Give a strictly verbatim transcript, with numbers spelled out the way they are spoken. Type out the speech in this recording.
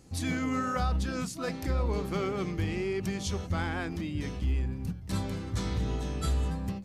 To her, I'll just let go of her. Maybe she'll find me again.